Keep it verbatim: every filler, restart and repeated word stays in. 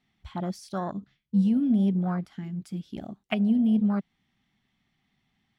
pedestal. You need more time to heal, and you need more